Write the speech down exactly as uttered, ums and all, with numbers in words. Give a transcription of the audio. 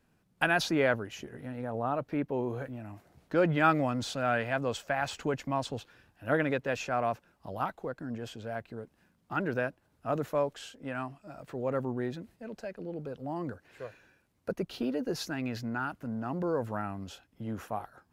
And that's the average shooter. You know, you got a lot of people who, you know, good young ones, uh, have those fast twitch muscles, and they're going to get that shot off a lot quicker and just as accurate. Under that, other folks, you know, uh, for whatever reason, it'll take a little bit longer. Sure. But the key to this thing is not the number of rounds you fire.